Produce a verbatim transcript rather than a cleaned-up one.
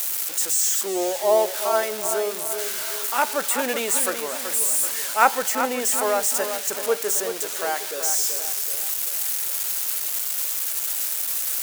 to school, all kinds of opportunities for growth, opportunities for us to, to put this into practice.